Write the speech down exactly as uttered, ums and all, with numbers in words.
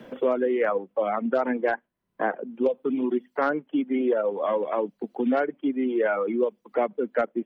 سوالي او په همدارنګه دوه په نورستان کې دي او او او په کونړ کې دي او یو په کاپیسا